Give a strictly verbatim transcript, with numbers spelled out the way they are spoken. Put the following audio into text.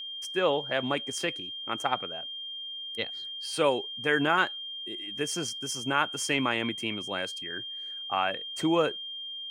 still have Mike Gesicki on top of that. Yes. So they're not. This is this is not the same Miami team as last year. Uh, Tua